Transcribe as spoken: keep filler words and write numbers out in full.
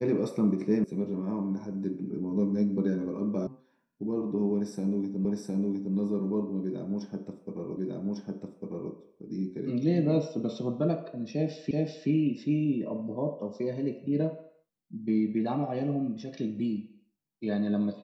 الغالب أصلا بتلاقي مستمر معاهم لحد الموضوع ما يكبر، يعني بقى الأب وبرضه هو لسه عنده وجهة النظر لسه عنده وجهة النظر، وبرضه ما بيدعموش حتى في قراراته ما بيدعموش حتى في قراراته، فدي كانت. ليه بس بس خد بالك، انا شايف شايف في في ابهات او في اهالي كتيره بي- بيدعموا عيالهم بشكل كبير. يعني لما